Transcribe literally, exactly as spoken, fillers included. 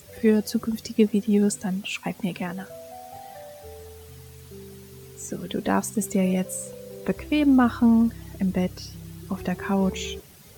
für zukünftige Videos, dann schreib mir gerne. So, du darfst es dir jetzt bequem machen, im Bett, auf der Couch,